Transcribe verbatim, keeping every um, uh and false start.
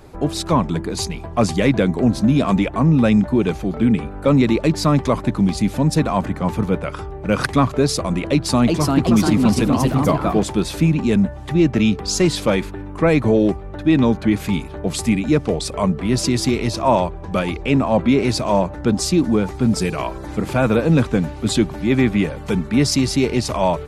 of skadelik is nie. As jy dink ons nie aan die aanlyn kode voldoen nie, kan jy die Uitsaai-Klagtekommissie van Suid-Afrika verwittig. Rig klagtes aan die Uitsaai-Klagtekommissie van Suid-Afrika, posbus vier een twee drie ses vyf, Craig Hall twee nul twee vier, of stuur die e-pos aan b c c s a by n a b s a punt co punt z a. Vir verdere inligting besoek w w w punt b c c s a